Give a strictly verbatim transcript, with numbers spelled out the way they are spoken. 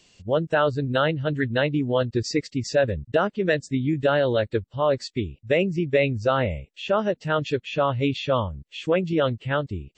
nineteen ninety-one to sixty-seven documents the Yu dialect of Paexpi, Bangzi Bang Ziye, Shaha Township Sha He Shang, Shuangjiang County,